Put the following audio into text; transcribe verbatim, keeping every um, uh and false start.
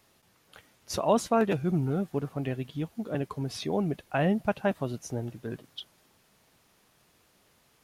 Zur Auswahl der Hymne wurde von der Regierung eine Kommission mit allen Parteivorsitzenden gebildet.